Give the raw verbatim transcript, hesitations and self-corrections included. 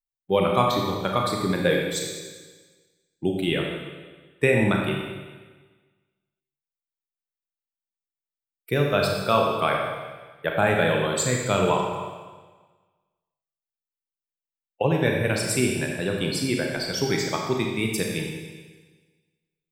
Vuonna kaksituhattakaksikymmentäyksi. Lukija Teemu Mäkinen. Keltaiset kaukokaivat ja päivä, jolloin seikkailu alkoi. Oliver heräsi siihen, että jokin siivekäs ja suriseva kutitti itsepin.